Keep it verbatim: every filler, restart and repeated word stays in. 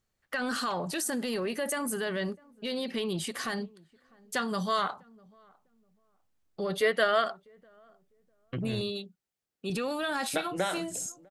刚好就身边有一个这样子的人愿意陪你去看，这样的话，我觉得嗯哼，你你就让他去那那咯先